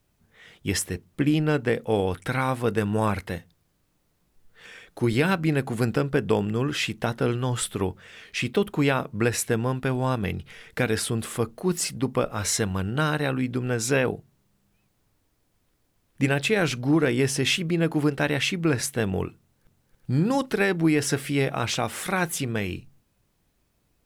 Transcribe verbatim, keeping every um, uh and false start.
este plină de o otravă de moarte. Cu ea binecuvântăm pe Domnul și Tatăl nostru și tot cu ea blestemăm pe oameni care sunt făcuți după asemănarea lui Dumnezeu. Din aceeași gură iese și binecuvântarea și blestemul. Nu trebuie să fie așa, frații mei.